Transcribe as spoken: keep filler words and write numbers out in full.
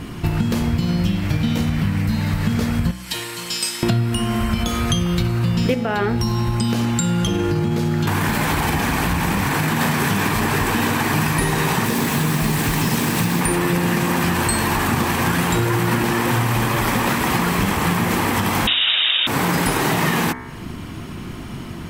Diba?